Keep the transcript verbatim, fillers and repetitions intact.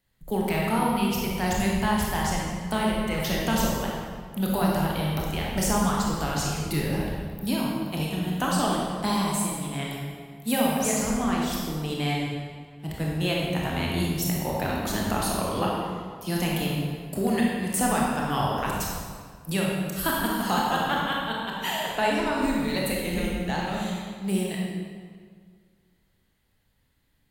kulkee kauniisti, tai jos me päästään sen taideteoksen tasolle, me koetaan empatiaa, me samaistutaan siihen työhön. Joo, eli tämmöinen tasolle pääseminen. Joo, ja samaistuminen. Että kun mietitään tätä meidän ihmisten kokemuksen tasolla, jotenkin, kun nyt sä vaikka naurat. Joo. Tai ihan hymyilet sekin riittää. Niin